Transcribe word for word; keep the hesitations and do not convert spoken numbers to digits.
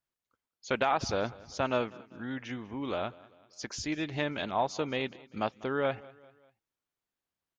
Sodasa, son of Rajuvula, succeeded him and also made Mathura His.